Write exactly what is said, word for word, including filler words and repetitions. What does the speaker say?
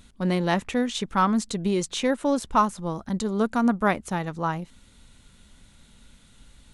When they left her, she promised to be as cheerful as possible and to look on the bright side of life.